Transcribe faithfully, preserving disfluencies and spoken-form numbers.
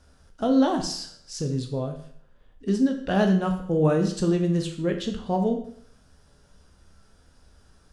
"Alas!" said his wife, "isn't it bad enough always to live in this wretched hovel?"